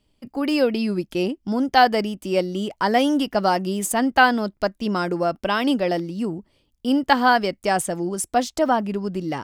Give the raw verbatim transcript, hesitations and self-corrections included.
ಕುಡಿಯೊಡೆಯುವಿಕೆ ಮುಂತಾದ ರೀತಿಯಲ್ಲಿ ಅಲೈಂಗಿಕವಾಗಿ ಸಂತಾನೋತ್ಪತ್ತಿ ಮಾಡುವ ಪ್ರಾಣಿಗಳಲ್ಲಿಯೂ ಇಂತಹ ವ್ಯತ್ಯಾಸವು ಸ್ಪಷ್ಟವಾಗಿರುವುದಿಲ್ಲ.